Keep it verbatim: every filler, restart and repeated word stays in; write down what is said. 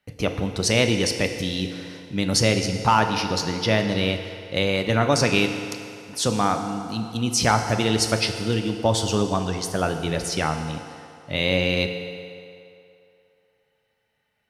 aspetti appunto seri, di aspetti meno seri, simpatici, cose del genere, ed è una cosa che insomma inizia a capire le sfaccettature di un posto solo quando ci sta là da diversi anni. E